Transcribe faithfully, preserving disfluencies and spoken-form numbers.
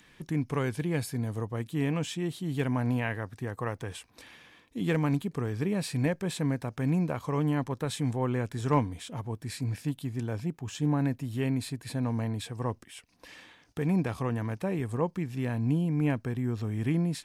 Την Προεδρία στην Ευρωπαϊκή Ένωση έχει η Γερμανία, αγαπητοί ακροατές. Η Γερμανική Προεδρία συνέπεσε με τα πενήντα χρόνια από τα συμβόλαια της Ρώμης, από τη συνθήκη δηλαδή που σήμανε τη γέννηση της Ενωμένης Ευρώπης. πενήντα χρόνια μετά η Ευρώπη διανύει μια περίοδο ειρήνης